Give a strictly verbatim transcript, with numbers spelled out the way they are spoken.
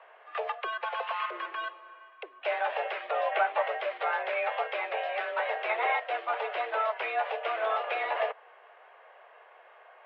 Quiero sentir tu cuerpo junto al mío porque mi alma ya tiene tiempo sintiendo frío si tú no quieres.